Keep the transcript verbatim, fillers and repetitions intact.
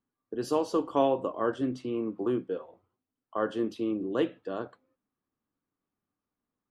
It is also called the Argentine bluebill, Argentine lake duck,